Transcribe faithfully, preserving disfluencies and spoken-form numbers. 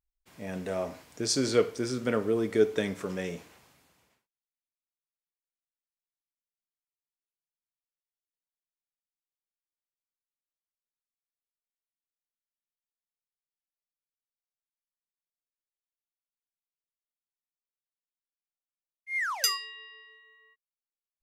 And uh, this is a this has been a really good thing for me.